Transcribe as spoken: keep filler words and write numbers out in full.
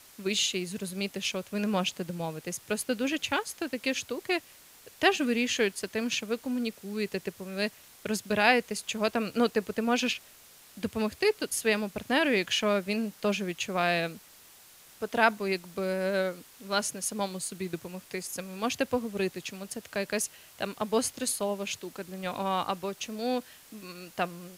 вище і зрозуміти, що от ви не можете домовитись. Просто дуже часто такі штуки теж вирішуються тим, що ви комунікуєте, типу, ви розбираєтесь, чого там, ну, типу, ти можеш допомогти тут своєму партнеру, якщо він теж відчуває потребу, якби, власне, самому собі допомогти з цим. Ви можете поговорити, чому це така якась там або стресова штука для нього, або чому там